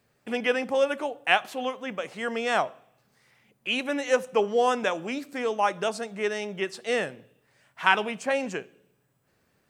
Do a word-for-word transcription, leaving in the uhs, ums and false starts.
Even getting political? Absolutely, but hear me out. Even if the one that we feel like doesn't get in gets in, how do we change it?